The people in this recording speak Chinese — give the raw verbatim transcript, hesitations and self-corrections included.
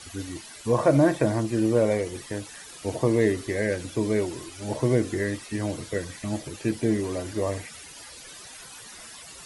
自己。我很难想象，就是未来有一天，我会为别人做为我，我会为别人牺牲我的个人生活，这对于我来说还是